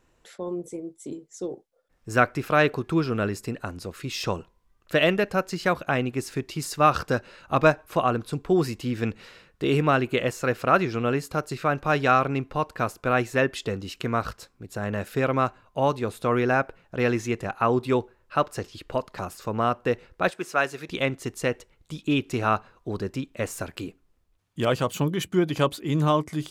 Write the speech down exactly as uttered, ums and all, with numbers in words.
von sind sie so. Sagt die freie Kulturjournalistin Ann-Sophie Scholl. Verändert hat sich auch einiges für Tis Wachter, aber vor allem zum Positiven. Der ehemalige S R F-Radiojournalist hat sich vor ein paar Jahren im Podcast-Bereich selbstständig gemacht. Mit seiner Firma Audio Story Lab realisiert er Audio, hauptsächlich Podcast-Formate, beispielsweise für die N Z Z, die E T H oder die S R G. Ja, ich habe es schon gespürt. Ich habe es inhaltlich